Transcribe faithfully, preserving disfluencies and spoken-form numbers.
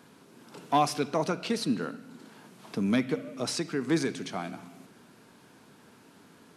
asked Doctor Kissinger to make a secret visit to China.